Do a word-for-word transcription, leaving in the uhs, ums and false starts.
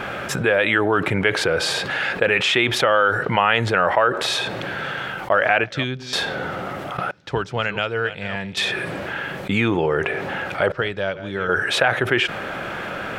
that your word convicts us, that it shapes our minds and our hearts, our attitudes uh, towards one another and you, Lord. I pray that we are sacrificial